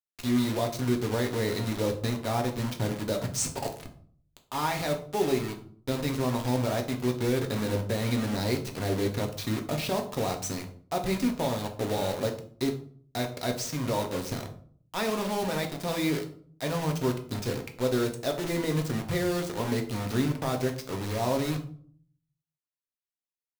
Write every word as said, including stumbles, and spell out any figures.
you, you watch them do it the right way, and you go, thank God I didn't try to do that myself. I have fully done things around the home that I think look good, and then a bang in the night, and I wake up to a shelf collapsing, a painting falling off the wall. Like, it, I've, I've seen it all go down. I own a home, and I can tell you, I know how much work it can take. Whether it's everyday maintenance and repairs, or making dream projects a reality,